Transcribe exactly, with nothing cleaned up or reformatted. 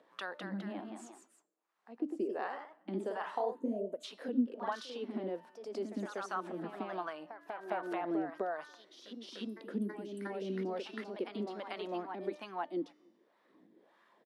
dirt in her hands. I could see that. And so that whole thing, but she couldn't, get, once she kind of distanced herself from her family, her family of birth, she couldn't, couldn't be anymore, she couldn't get intimate anymore, everything went into